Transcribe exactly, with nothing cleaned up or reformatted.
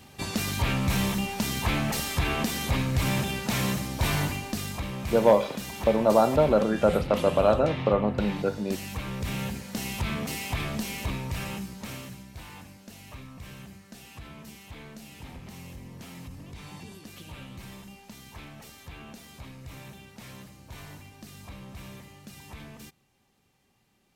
Llavors, per una banda, la realitat està preparada, però no tenim definit.